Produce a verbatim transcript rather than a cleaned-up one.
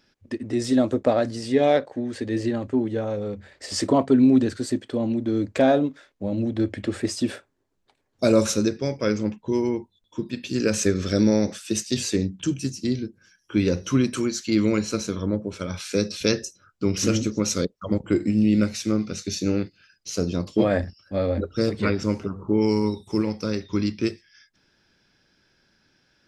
Des, des îles un peu paradisiaques ou c'est des îles un peu où il y a... euh, c'est c'est quoi un peu le mood? Est-ce que c'est plutôt un mood euh, calme ou un mood plutôt festif? Alors, ça dépend. Par exemple, Ko, Koh Phi Phi, là, c'est vraiment festif. C'est une toute petite île qu'il y a tous les touristes qui y vont. Et ça, c'est vraiment pour faire la fête, fête. Donc, ça, je te Mhm. conseille vraiment qu'une nuit maximum parce que sinon, ça devient trop. Ouais, ouais, ouais. Après, Ok. par exemple, Koh Koh Lanta et Koh Lipe,